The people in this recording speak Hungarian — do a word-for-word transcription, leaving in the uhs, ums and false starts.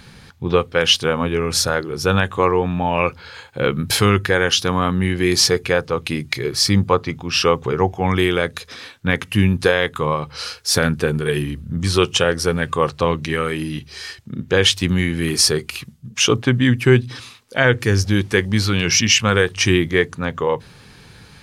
Budapestre, Magyarországra zenekarommal, fölkerestem olyan művészeket, akik szimpatikusak, vagy rokonléleknek tűntek, a Szentendrei Bizottság zenekar tagjai, pesti művészek, stb. Úgyhogy elkezdődtek bizonyos ismerettségeknek a